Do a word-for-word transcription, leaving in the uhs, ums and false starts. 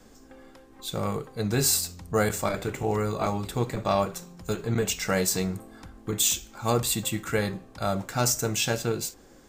So in this Rayfire tutorial I will talk about the image tracing, which helps you to create um, custom shadows